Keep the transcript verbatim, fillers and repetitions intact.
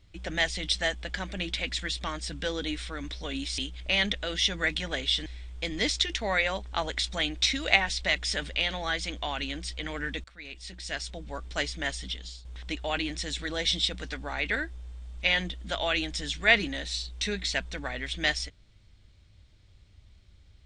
The message that the company takes responsibility for employee safety and OSHA regulation. In this tutorial, I'll explain two aspects of analyzing audience in order to create successful workplace messages: the audience's relationship with the writer and the audience's readiness to accept the writer's message.